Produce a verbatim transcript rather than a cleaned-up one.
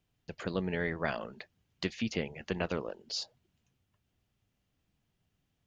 the preliminary round, defeating the Netherlands.